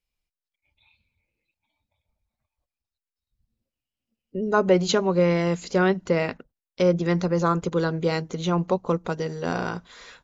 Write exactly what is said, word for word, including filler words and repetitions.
Vabbè, diciamo che effettivamente eh, diventa pesante poi l'ambiente, diciamo un po' colpa del,